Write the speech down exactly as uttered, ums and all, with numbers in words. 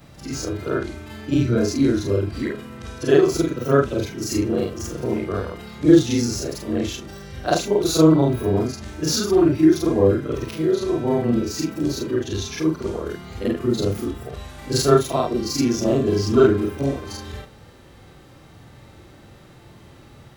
D seven thirty. He who has ears, let him hear. Today, let's look at the third place for the seed lands, the thorny ground. Here's Jesus' explanation. As for what was sown among thorns, this is the one who hears the word, but the cares of the world and the deceitfulness of riches choke the word, and it proves unfruitful. This third spot where the seed is landed is littered with thorns.